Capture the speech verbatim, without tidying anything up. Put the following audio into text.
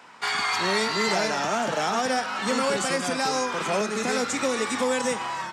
Sí, mira la garra. Ahora yo me voy para ese lado. Por favor, están los chicos del equipo verde.